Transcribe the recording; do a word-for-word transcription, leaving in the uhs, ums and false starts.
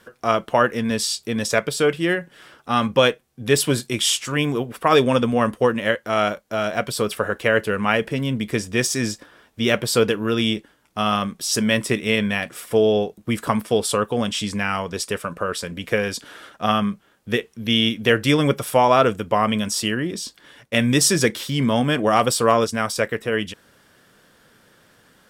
uh, part in this in this episode here, um, but this was extremely probably one of the more important uh, uh, episodes for her character, in my opinion, because this is the episode that really um, cemented in that full we've come full circle, and she's now this different person because um, the the they're dealing with the fallout of the bombing on Ceres, and this is a key moment where Avasarala is now Secretary.